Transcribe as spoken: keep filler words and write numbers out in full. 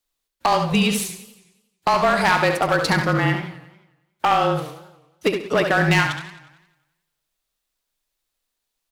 of these, of our habits, of our temperament, of the, like our natural,